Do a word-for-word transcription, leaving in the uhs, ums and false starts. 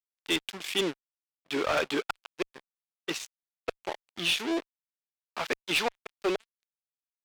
et tout le film de A de A à Z. Et il joue, en fait, il joue un personnage